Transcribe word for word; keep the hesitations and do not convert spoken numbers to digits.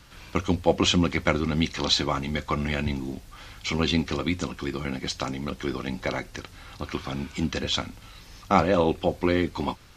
perquè un poble sembla que perd una mica la seva ànima quan no hi ha ningú. Són la gent que l'habiten el que li donen aquesta ànima, el que li donen caràcter, el que el fan interessant. Ara, el poble com a